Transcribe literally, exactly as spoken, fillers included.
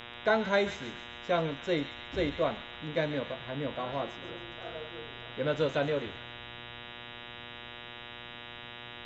刚开始像这这一段应该没有还没有高画质，有没有？只有三六零。